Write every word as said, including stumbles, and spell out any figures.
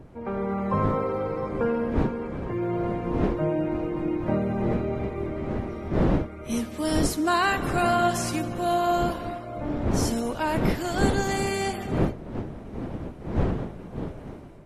It was my cross you bore, so I could live.